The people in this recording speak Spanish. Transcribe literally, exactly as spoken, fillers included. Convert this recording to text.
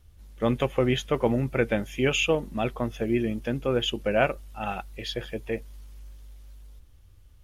Pronto fue visto como un pretencioso, mal concebido intento de superar a S G T